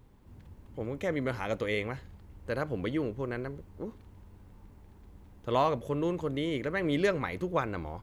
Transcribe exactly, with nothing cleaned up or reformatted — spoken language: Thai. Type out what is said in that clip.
ผมก็แค่มีปัญหากับตัวเองมะแต่ถ้าผมไปยุ่งพวกนั้นนะทะเลาะกับคนนู้นคนนี้อีกแล้วแม่งมีเรื่องใหม่ทุกวันนะหมอ